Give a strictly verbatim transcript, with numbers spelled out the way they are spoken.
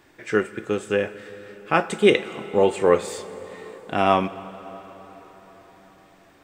because they're hard to get, Rolls-Royce. Um,